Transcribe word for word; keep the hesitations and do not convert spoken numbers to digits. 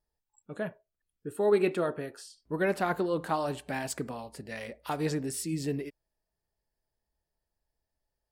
Okay. Before we get to our picks, we're going to talk a little college basketball today. Obviously, the season is